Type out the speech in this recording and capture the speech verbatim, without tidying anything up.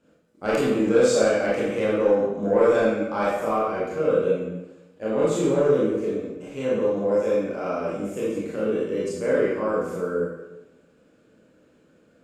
I can do this, I, I can handle more than I thought I could, and and once you learn that you can handle more than uh, you think you could, it, it's very hard for